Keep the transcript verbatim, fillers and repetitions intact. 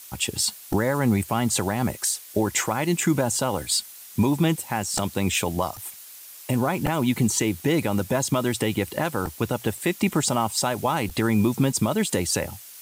watches, rare and refined ceramics, or tried and true bestsellers, Movement has something she'll love. And right now you can save big on the best Mother's Day gift ever with up to fifty percent off site-wide during Movement's Mother's Day sale.